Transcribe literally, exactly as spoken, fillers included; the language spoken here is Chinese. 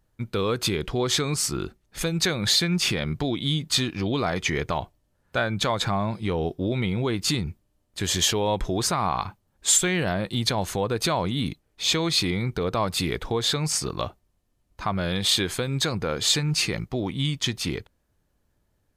得解脱生死，分证深浅不一之如来觉道，但照常有无明未尽。就是说菩萨啊，虽然依照佛的教义修行得到解脱生死了，他们是分证的深浅不一之解。